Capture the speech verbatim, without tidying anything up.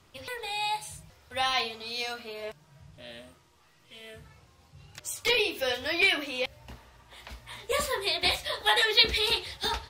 You hear, miss? Ryan, are you here? Uh, here. Stephen, are you here? Yes, I'm here, miss. My nose is pink.